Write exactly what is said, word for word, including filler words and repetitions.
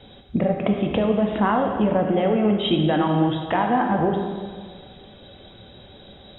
Rectifiqueu de sal i ratlleu-hi un xic de nou moscada a gust.